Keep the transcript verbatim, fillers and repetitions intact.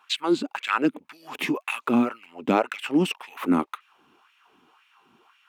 اتھ منٛز اچانک بوٗت ہیوٗ آکار نموٗدار گژھُن اوس خوفناک۔